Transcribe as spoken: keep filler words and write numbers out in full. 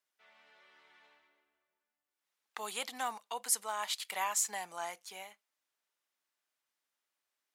Po jednom obzvlášť krásném létě